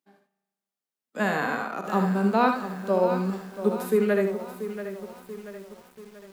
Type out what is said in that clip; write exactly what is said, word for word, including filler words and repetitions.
eh, att använda. De uppfyller det.